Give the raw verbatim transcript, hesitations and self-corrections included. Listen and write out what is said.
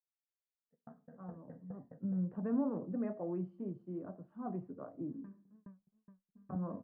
あの、うん、食べ物、でもやっぱ美味しいし、あとサービスがいい。あの、